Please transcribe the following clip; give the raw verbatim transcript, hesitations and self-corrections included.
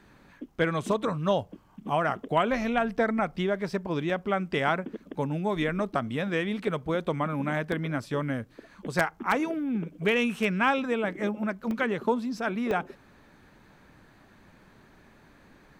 pero nosotros no. Ahora, ¿cuál es la alternativa que se podría plantear con un gobierno también débil que no puede tomar unas determinaciones? O sea, hay un berenjenal, de la, una, un callejón sin salida.